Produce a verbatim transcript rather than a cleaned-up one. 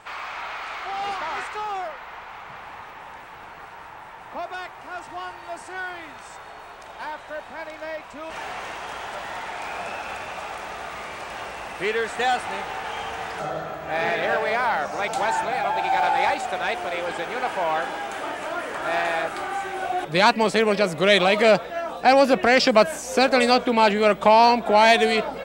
Oh, they score! Quebec has won the series after Penny made two. Peter Stastny. And here we are, Blake Wesley. I don't think he got on the ice tonight, but he was in uniform. And the atmosphere was just great. Like, uh, there was a pressure, but certainly not too much. We were calm, quiet. We